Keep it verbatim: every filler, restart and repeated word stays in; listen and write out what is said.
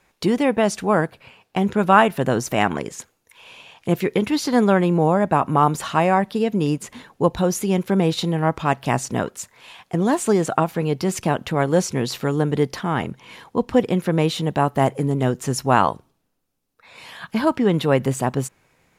do their best work, and provide for those families. And if you're interested in learning more about Mom's hierarchy of needs, we'll post the information in our podcast notes. And Leslie is offering a discount to our listeners for a limited time. We'll put information about that in the notes as well. I hope you enjoyed this episode.